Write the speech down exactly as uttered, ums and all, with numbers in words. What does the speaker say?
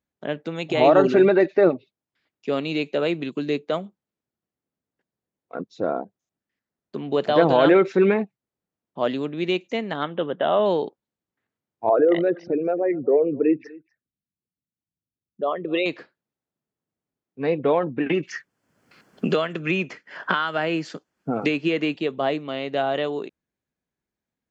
मतलब तुम्हें क्या ही हॉरर बोलूं। फिल्में देखते हो? क्यों नहीं देखता भाई, बिल्कुल देखता हूँ। अच्छा। तुम बताओ अच्छा, तो ना। हॉलीवुड फिल्में? हॉलीवुड भी देखते हैं, नाम तो बताओ। हॉलीवुड में एक फिल्म है भाई, डोंट ब्रीथ। Don't break. नहीं, डोंट ब्रीथ। Don't breathe. हाँ भाई सु- हाँ। देखिए देखिए भाई, मजेदार है वो।